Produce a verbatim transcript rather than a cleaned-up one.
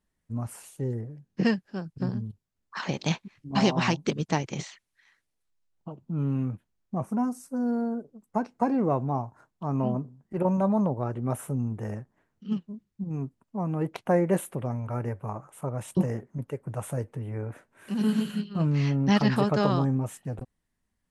ますし、うん、うん、うん。うん、カフェね。カフェも入っまてみたいです。あ、あうん、まあ、フランス、パリ、パリはまあ、あうん、の、いろんなものがありますんで、うん、うん、あの、行きたいレストランがあれば探しうん。てみてくださいという、うん、うん、なる感じかと思ほど。いますけど、